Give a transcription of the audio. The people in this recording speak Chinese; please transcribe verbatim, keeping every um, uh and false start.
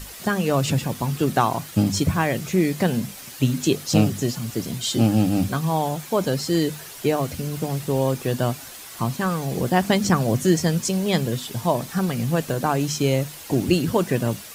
这样也有小小帮助到其他人去更理解心理咨商这件事。嗯嗯嗯。然后或者是也有听众说，觉得好像我在分享我自身经验的时候，他们也会得到一些鼓励，或觉得